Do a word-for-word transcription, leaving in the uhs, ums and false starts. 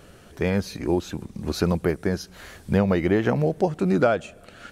pertence, ou se você não pertence a nenhuma igreja, é uma oportunidade